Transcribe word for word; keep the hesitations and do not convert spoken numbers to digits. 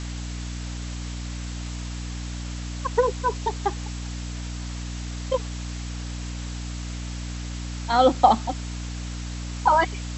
เอาเหรอทำไม